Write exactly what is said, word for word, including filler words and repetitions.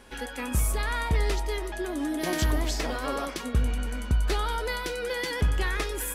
Te cansares de implorar. Vamos conversar, vai lá.